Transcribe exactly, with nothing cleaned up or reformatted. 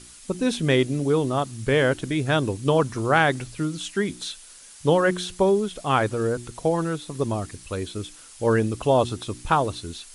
But this maiden will not bear to be handled, nor dragged through the streets, nor exposed either at the corners of the marketplaces, or in the closets of palaces.